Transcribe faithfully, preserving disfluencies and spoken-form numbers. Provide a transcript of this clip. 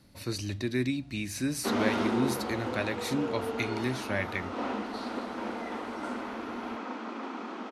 His literary pieces were used in a collection of English writing.